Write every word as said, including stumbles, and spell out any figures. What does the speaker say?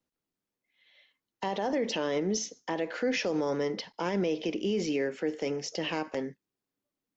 At other times, at a crucial moment, I make it easier for things to happen.